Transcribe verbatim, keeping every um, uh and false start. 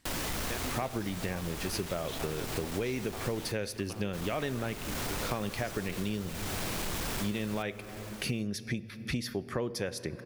property damage. It's about the, the way the protest is done. Y'all didn't like Colin Kaepernick kneeling. You didn't like King's pe- peaceful protesting.